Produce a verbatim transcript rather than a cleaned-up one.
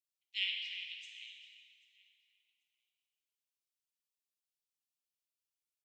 That kind of thing.